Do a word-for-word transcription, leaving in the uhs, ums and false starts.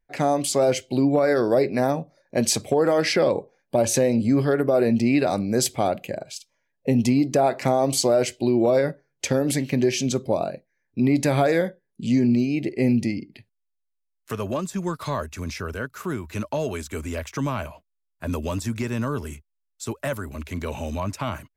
com slash Blue Wire right now and support our show by saying you heard about Indeed on this podcast. Indeed.com slash Blue Wire. Terms and conditions apply. Need to hire? You need Indeed. For the ones who work hard to ensure their crew can always go the extra mile, and the ones who get in early so everyone can go home on time,